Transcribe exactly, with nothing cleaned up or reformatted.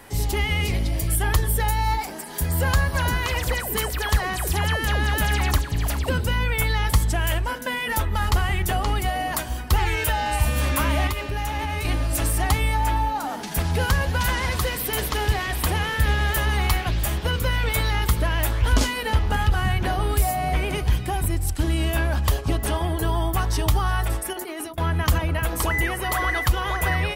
Street, sunset, sunrise, this is the last time, the very last time I made up my mind, oh yeah, baby, I ain't playing, so say oh, goodbye, this is the last time, the very last time I made up my mind, oh yeah, cause it's clear, you don't know what you want, some days you wanna hide and some days you wanna flaunt, baby.